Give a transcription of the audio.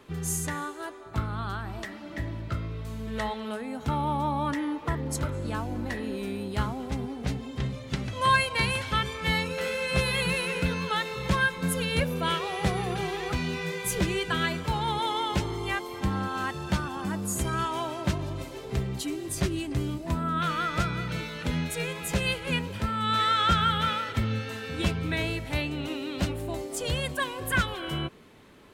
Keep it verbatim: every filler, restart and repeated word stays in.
失敗浪裏看不出有未有，愛你恨你問君知否，似大江一發不收，轉千彎轉千灘，亦未平復始終爭。